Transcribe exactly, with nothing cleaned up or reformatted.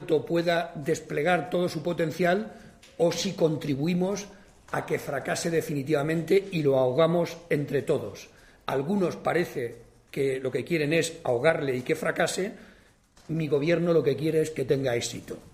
pueda desplegar todo su potencial o si contribuimos a que fracase definitivamente y lo ahogamos entre todos. Algunos parece que lo que quieren es ahogarle y que fracase. Mi Gobierno lo que quiere es que tenga éxito.